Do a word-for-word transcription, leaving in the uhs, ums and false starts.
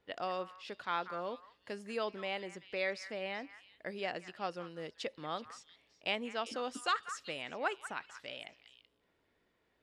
of Chicago, because the old man is a Bears fan, or he, as he calls them, the Chipmunks, and he's also a Sox fan, a White Sox fan.